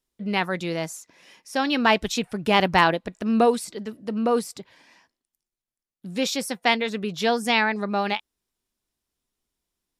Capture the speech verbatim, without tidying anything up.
never do this. Sonia might, but she'd forget about it. But the most, the, the most vicious offenders would be Jill Zarin, Ramona,